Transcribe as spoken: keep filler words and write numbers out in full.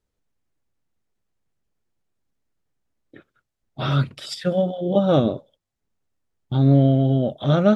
あ、気象は、あのー、アラ